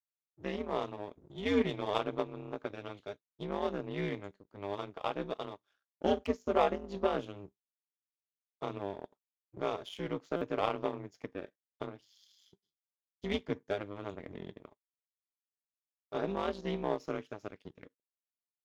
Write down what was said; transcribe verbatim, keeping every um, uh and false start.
で、今あの、優里のアルバムの中でなんか、今までの優里の曲のなんかアルバあの、オーケストラアレンジバージョン、あの、が収録されてるアルバム見つけて、あの、ひ響くってアルバムなんだけど、優里の。あれマジで今はそれをひたすら聴いてる。